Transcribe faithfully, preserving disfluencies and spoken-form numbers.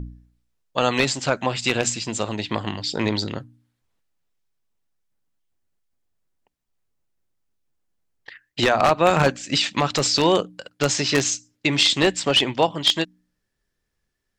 Und am nächsten Tag mache ich die restlichen Sachen, die ich machen muss, in dem Sinne. Ja, aber halt, ich mache das so, dass ich es im Schnitt, zum Beispiel im Wochenschnitt,